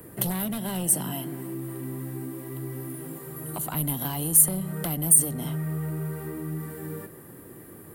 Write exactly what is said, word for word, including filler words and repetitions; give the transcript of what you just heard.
Kleine Reise ein. Auf eine Reise deiner Sinne.